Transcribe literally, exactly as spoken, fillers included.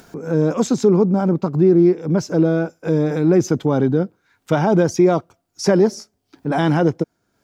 أسس الهدنة أنا بتقديري مسألة ليست واردة، فهذا سياق سلس الآن. هذا